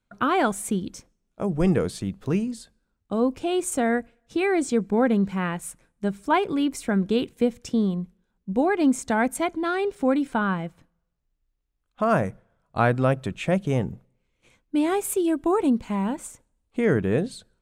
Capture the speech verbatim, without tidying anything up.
Aisle seat. A window seat, please. Okay, sir. Here is your boarding pass. The flight leaves from gate fifteen. Boarding starts at nine forty-five. Hi, I'd like to check in. May I see your boarding pass? Here it is.